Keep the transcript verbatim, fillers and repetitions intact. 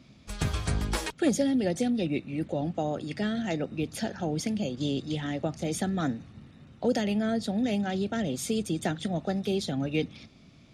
歡迎收聽美國之音嘅粵語廣播，而家係六月七號星期二，以下係國際新聞。澳大利亞總理阿爾巴尼斯指責中國軍機上個月